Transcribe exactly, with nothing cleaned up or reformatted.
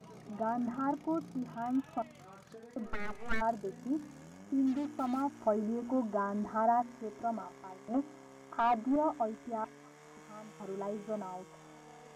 गान्धारको तिहान बारदेखि सिन्धुसम्म फैलिएको गान्धारा क्षेत्रमा पाइने आद्य ऐतिहासिक तिहानहरूलाई जनाउँछ।